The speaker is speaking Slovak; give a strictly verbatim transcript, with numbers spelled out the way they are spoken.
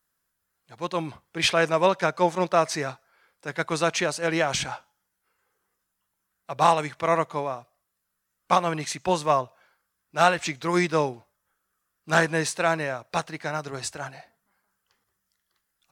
A potom prišla jedna veľká konfrontácia, tak ako začias Eliáša a Bálových prorokov a panovník si pozval najlepších druidov na jednej strane a Patrika na druhej strane.